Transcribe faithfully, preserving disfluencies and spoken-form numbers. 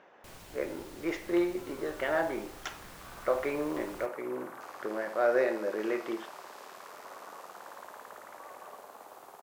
Then these three teachers cannot be talking and talking to my father and the relatives.